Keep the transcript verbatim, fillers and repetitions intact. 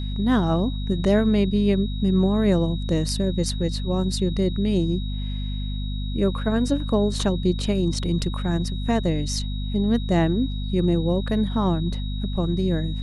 now that there may be a memorial of the service which once you did me, your crowns of gold shall be changed into crowns of feathers, and with them you may walk unharmed upon the earth.